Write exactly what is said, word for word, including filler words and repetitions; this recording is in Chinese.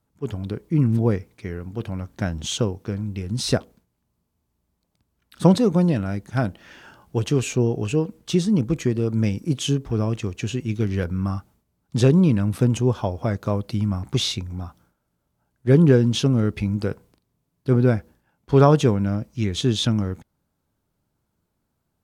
不同的韵味，给人不同的感受跟联想。从这个观点来看，我就说我说其实你不觉得每一支葡萄酒就是一个人吗？人你能分出好坏高低吗？不行嘛，人人生而平等，对不对？葡萄酒呢也是生而平等。